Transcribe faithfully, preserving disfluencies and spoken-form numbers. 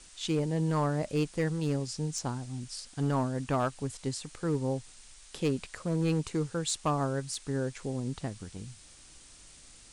She and Honora ate their meals in silence, Honora dark with disapproval, Kate clinging to her spar of spiritual integrity.